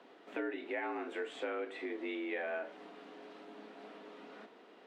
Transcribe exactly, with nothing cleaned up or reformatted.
thirty gallons or so to the uh,